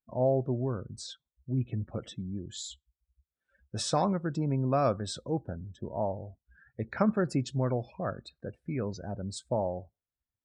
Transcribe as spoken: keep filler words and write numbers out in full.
all the words we can put to use. The song of redeeming love is open to all. It comforts each mortal heart that feels Adam's fall.